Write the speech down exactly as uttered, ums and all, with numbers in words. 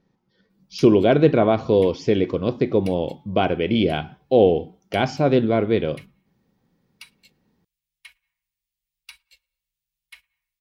Su lugar de trabajo se le conoce como barbería o casa del barbero.